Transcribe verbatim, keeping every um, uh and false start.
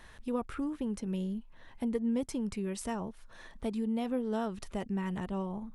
You are proving to me and admitting to yourself that you never loved that man at all.